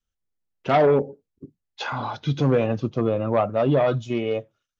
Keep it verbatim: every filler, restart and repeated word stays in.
Ciao, ciao, tutto bene, tutto bene. Guarda, io oggi